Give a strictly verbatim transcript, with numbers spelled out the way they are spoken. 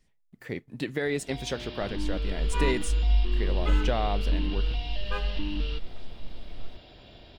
create various infrastructure projects throughout the United States, create a lot of jobs, and work.